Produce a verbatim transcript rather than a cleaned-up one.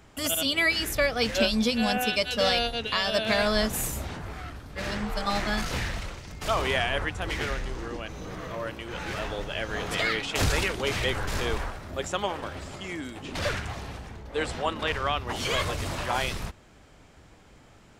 Does the scenery start like changing once you get to like out of the perilous ruins and all that? Oh yeah, every time you go to a new ruin or a new level, the area the area changes. They get way bigger too. Like some of them are huge. There's one later on where you have like a giant